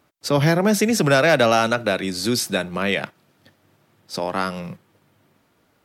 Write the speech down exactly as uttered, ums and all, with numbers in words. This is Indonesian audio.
So, Hermes ini sebenarnya adalah anak dari Zeus dan Maia, seorang